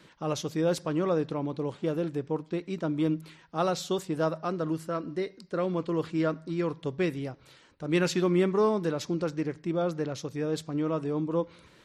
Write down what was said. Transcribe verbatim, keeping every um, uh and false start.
a la Sociedad Española de Traumatología del Deporte y también a la Sociedad Andaluza de Traumatología y Ortopedia. También ha sido miembro de las juntas directivas de la Sociedad Española de Hombro